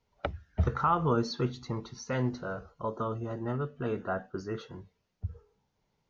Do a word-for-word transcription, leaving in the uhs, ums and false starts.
The Cowboys switched him to center, although he had never played that position.